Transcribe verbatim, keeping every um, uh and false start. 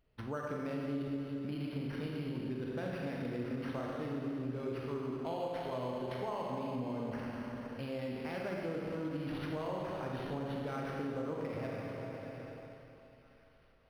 recommending me to continue with the defense mechanism, so I figured we can go through all twelve, the twelve main ones. And as I go through these twelve, I just want you guys to think about, okay, have